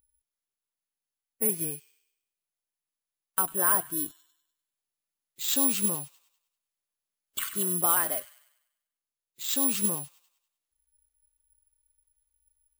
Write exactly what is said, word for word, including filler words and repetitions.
payer, a plati, changement, schimbare, changement.